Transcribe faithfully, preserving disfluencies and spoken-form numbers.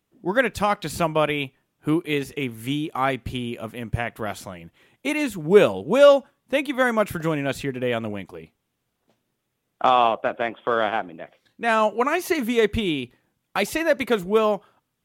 We're going to talk to somebody who is a V I P of Impact Wrestling. It is Will. Will, thank you very much for joining us here today on the Winkley. Oh, th- thanks for uh, having me, Nick. Now, when I say V I P, I say that because, Will,